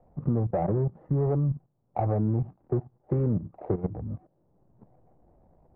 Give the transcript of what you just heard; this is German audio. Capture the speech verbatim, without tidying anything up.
Medaille führen, aber nicht bis zehn zählen.